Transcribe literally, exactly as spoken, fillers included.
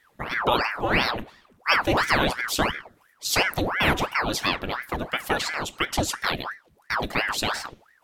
But I think it's nice to see something magical is happening for the professionals participating in the conversation.